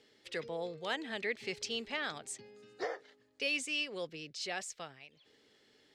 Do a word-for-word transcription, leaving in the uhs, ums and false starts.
comfortable one hundred fifteen pounds. Daisy will be just fine.